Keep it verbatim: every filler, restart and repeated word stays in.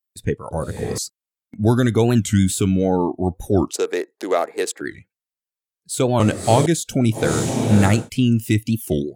newspaper articles. We're going to go into some more reports of it throughout history. So on August twenty-third, nineteen fifty-four,